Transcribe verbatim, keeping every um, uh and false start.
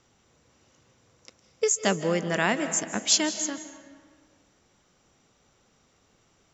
И с тобой нравится общаться.